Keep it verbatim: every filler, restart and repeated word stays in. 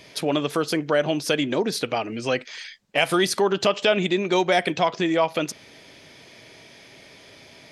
It's one of the first things Brad Holmes said he noticed about him is like, after he scored a touchdown, he didn't go back and talk to the offense